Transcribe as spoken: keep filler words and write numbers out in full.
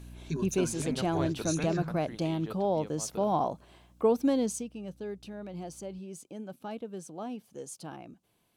He faces a challenge from Democrat Dan Cole this fall. Grothman is seeking a third term and has said he's in the fight of his life this time.